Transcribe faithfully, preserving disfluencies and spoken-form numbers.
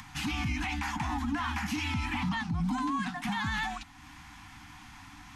Hirik unang hirik menggunakan